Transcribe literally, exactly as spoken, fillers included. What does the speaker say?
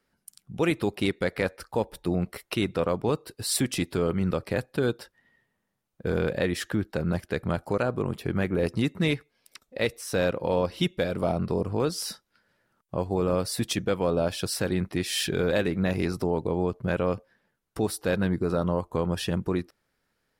Borítóképeket kaptunk két darabot, Szücsitől mind a kettőt, el is küldtem nektek már korábban, úgyhogy meg lehet nyitni. Egyszer a Hipervándorhoz, ahol a Szücsi bevallása szerint is elég nehéz dolga volt, mert a poszter nem igazán alkalmas ilyen borító